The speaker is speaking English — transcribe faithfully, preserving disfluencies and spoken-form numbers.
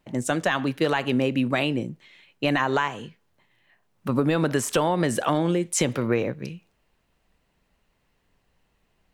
And sometimes we feel like it may be raining in our life. But remember, the storm is only temporary.